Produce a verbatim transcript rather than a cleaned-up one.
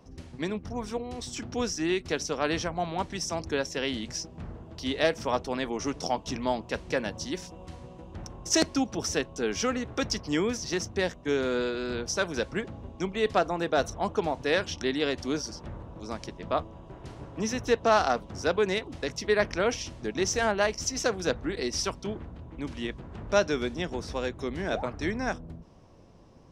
Mais nous pouvions supposer qu'elle sera légèrement moins puissante que la série X, qui elle fera tourner vos jeux tranquillement en quatre K natif. C'est tout pour cette jolie petite news, j'espère que ça vous a plu. N'oubliez pas d'en débattre en commentaire, je les lirai tous, ne vous inquiétez pas. N'hésitez pas à vous abonner, d'activer la cloche, de laisser un like si ça vous a plu et surtout, n'oubliez pas de venir aux soirées communes à vingt et une heures.